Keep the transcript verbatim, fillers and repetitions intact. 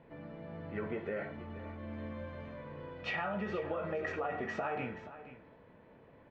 You'll get there. Challenges are what makes life exciting.